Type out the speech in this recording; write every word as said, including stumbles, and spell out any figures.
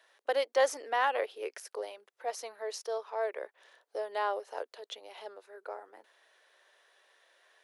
"But it doesn't matter," he exclaimed, pressing her still harder, though now without touching a hem of her garment.